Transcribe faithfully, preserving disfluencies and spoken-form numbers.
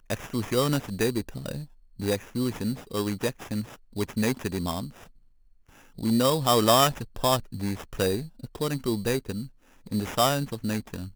exclusiones debitae, the exclusions or rejections which nature demands. We know how large a part these play, according to Bacon, in the science of nature.